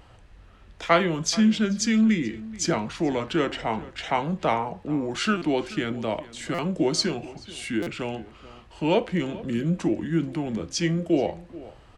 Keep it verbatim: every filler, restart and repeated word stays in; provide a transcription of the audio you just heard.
他用亲身经历讲述了这场长达五十多天的全国性学生和平民主运动的经过。